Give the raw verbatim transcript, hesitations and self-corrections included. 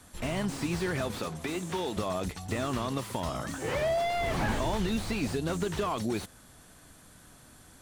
And Caesar helps a big bulldog down on the farm. An all-new season of The Dog Whisperer.